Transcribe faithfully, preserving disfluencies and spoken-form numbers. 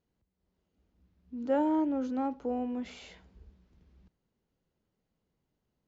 да нужна помощь